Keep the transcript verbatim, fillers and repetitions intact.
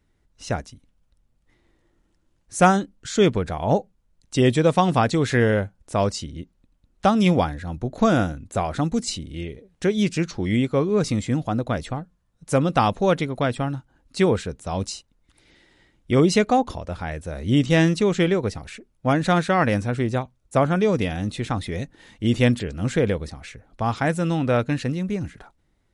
下集。三、睡不着，解决的方法就是早起。当你晚上不困，早上不起，这一直处于一个恶性循环的怪圈。怎么打破这个怪圈呢？就是早起。有一些高考的孩子，一天就睡六个小时，晚上十二点才睡觉，早上六点去上学，一天只能睡六个小时，把孩子弄得跟神经病似的。